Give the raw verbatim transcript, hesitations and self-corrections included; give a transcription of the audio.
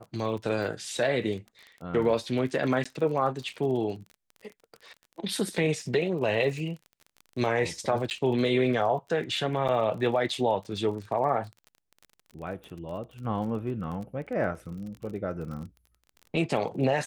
uma outra série que eu Hã. gosto muito, é mais para um lado, tipo, um suspense bem leve, mas que Opa. estava, tipo, meio em alta, chama The White Lotus, já ouviu falar? White Lotus? Não, não vi não. Como é que é essa? Não tô ligado não. Então, nessa